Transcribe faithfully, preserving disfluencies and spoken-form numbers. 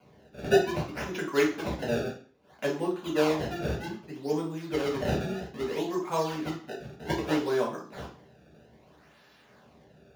that integrate them and look to them in womanly with overpowering, friendly arms.